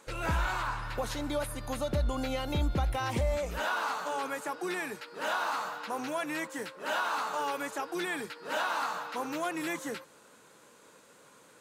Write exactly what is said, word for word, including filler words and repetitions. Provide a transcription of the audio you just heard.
Washindi wa siku zote duniani mpaka he. Oh amechabulile. Mamuani leke. Oh amechabulile. Mamuani leke.